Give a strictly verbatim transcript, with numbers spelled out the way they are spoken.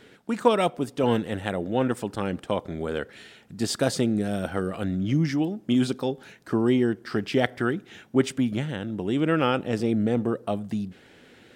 We caught up with Dawn and had a wonderful time talking with her, discussing uh, her unusual musical career trajectory, which began, believe it or not, as a member of the